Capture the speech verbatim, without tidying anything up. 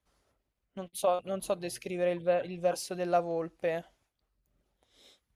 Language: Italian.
Non so, non so descrivere il, ver- il verso della volpe.